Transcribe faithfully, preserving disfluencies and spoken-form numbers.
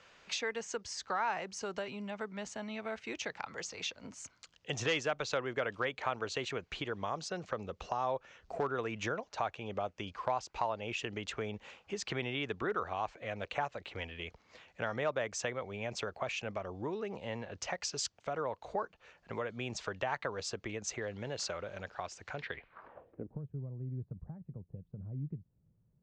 Make sure to subscribe so that you never miss any of our future conversations. In today's episode, we've got a great conversation with Peter Mommsen from the Plough Quarterly Journal, talking about the cross-pollination between his community, the Bruderhof, and the Catholic community. In our mailbag segment, we answer a question about a ruling in a Texas federal court and what it means for DACA recipients here in Minnesota and across the country. And of course, we want to leave you with some practical tips on how you could